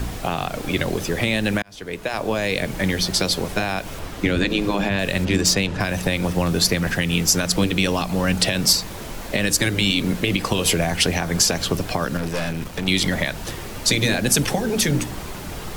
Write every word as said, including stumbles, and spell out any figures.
uh, you know, with your hand and masturbate that way, and, and you're successful with that, you know, then you can go ahead and do the same kind of thing with one of those stamina trainings, and that's going to be a lot more intense, and it's going to be maybe closer to actually having sex with a partner than, than using your hand. So you do that. And it's important to